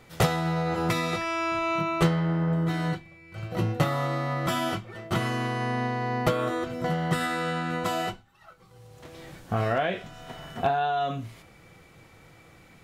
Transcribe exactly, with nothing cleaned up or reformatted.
All right. Um,